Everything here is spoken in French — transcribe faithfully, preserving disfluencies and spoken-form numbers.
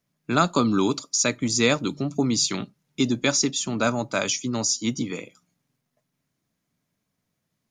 L'un comme l'autre s'accusèrent de compromission et de perception d'avantages financiers divers.